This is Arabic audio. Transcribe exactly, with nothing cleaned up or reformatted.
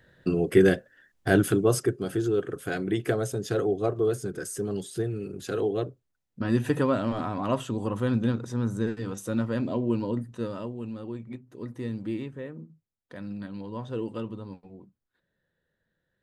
وكده. هل في الباسكت ما فيش غير في امريكا مثلا شرق وغرب بس متقسمه نصين شرق وغرب؟ ما دي الفكرة بقى، أنا ما ما أعرفش جغرافيا الدنيا متقسمة إزاي، بس أنا فاهم أول ما قلت أول ما جيت قلت إن بي إيه، فاهم، كان الموضوع شرق وغرب ده موجود.